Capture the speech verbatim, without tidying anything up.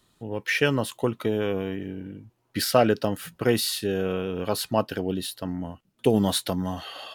Вообще, насколько э, писали там в прессе, рассматривались там, э, кто у нас там, э,